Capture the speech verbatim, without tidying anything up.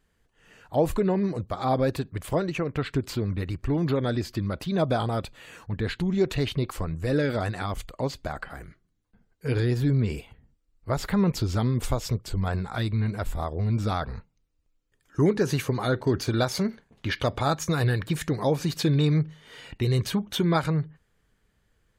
Aufgenommen und bearbeitet mit freundlicher Unterstützung der Diplomjournalistin Martina Bernhard und der Studiotechnik von Welle Rhein-Erft aus Bergheim. Resümee. Was kann man zusammenfassend zu meinen eigenen Erfahrungen sagen? Lohnt es sich, vom Alkohol zu lassen, die Strapazen einer Entgiftung auf sich zu nehmen, den Entzug zu machen?